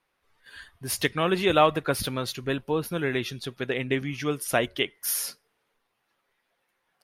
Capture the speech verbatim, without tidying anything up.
This technology allowed the customers to build personal relationships with the individual psychics.